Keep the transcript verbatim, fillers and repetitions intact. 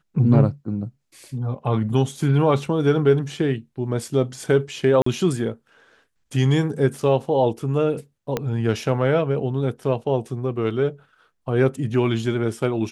Hı bunlar hı. hakkında. Ya, agnostizmi açma nedenim benim şey bu, mesela biz hep şeye alışız ya, dinin etrafı altında a- yaşamaya ve onun etrafı altında böyle hayat ideolojileri vesaire